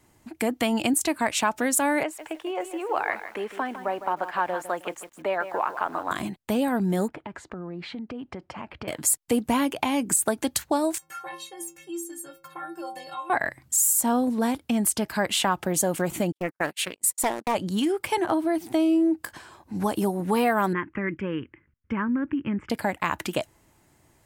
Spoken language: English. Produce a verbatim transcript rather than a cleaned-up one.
Good thing Instacart shoppers are as picky as you are. They find ripe avocados like it's their guac on the line. They are milk expiration date detectives. They bag eggs like the twelve precious pieces of cargo they are. So let Instacart shoppers overthink your groceries so that you can overthink what you'll wear on that third date. Download the Instacart app to get